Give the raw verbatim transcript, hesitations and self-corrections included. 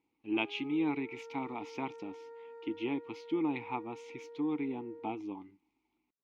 La ĉinia registaro asertas, ke ĝiaj postuloj havas historian bazon.